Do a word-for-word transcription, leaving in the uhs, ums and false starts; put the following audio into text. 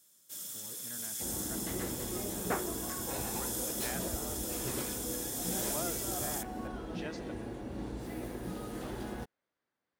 for international traffic. The task was attacked just a